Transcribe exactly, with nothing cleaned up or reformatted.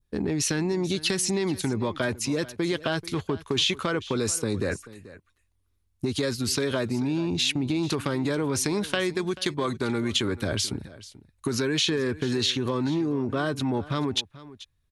نویسنده میگه کسی نمیتونه با قطعیت بگه قتل و خودکشی کار پل استایدر بوده. یکی از دوستای قدیمیش میگه این تفنگه رو واسه این خریده بود که باگدانویچ رو بترسونه. گزارش پزشکی قانونی اونقدر مبهم و